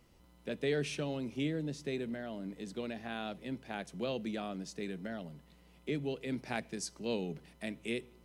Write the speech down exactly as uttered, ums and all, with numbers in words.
that they are showing here in the state of Maryland is going to have impacts well beyond the state of Maryland. It will impact this globe, and it